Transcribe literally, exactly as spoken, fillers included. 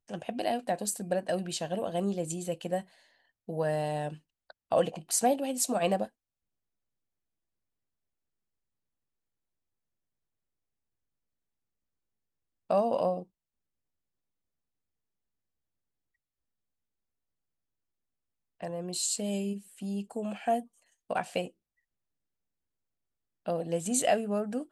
انا بحب القهوه بتاعت وسط البلد قوي، بيشغلوا اغاني لذيذه كده. وهقول لك، بتسمعي لواحد اسمه عنبه؟ اه اه. انا مش شايف فيكم حد. وعفاه. اه، لذيذ قوي برضو.